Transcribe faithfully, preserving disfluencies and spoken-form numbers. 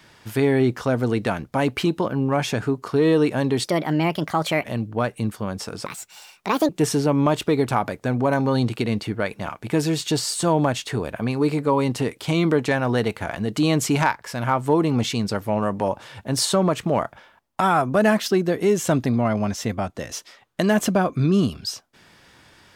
Very cleverly done by people in Russia who clearly understood American culture and what influences us. But I think this is a much bigger topic than what I'm willing to get into right now because there's just so much to it. I mean, we could go into Cambridge Analytica and the D N C hacks and how voting machines are vulnerable and so much more. Ah, but actually there is something more I want to say about this, and that's about memes.